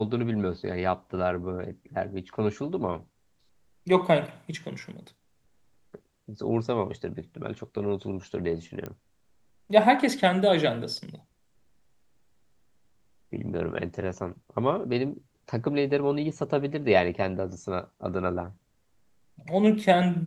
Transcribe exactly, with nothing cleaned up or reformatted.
olduğunu bilmiyorsun. Yani yaptılar mı, ettiler mi? Hiç konuşuldu mu? Yok kanka, hiç konuşulmadı. Hiç umursamamıştır büyük ihtimal. Çoktan unutulmuştur diye düşünüyorum. Ya herkes kendi ajandasında. Bilmiyorum, enteresan. Ama benim takım liderim onu iyi satabilirdi yani kendi adısına, adına da. Onu kendi